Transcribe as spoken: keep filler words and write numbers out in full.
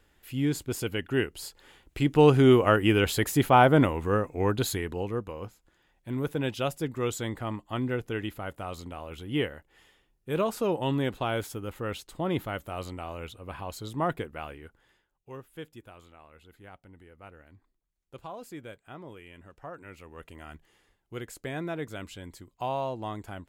few specific groups, people who are either sixty-five and over or disabled or both, and with an adjusted gross income under thirty-five thousand dollars a year. It also only applies to the first twenty-five thousand dollars of a house's market value, or fifty thousand dollars if you happen to be a veteran. The policy that Emily and her partners are working on would expand that exemption to all longtime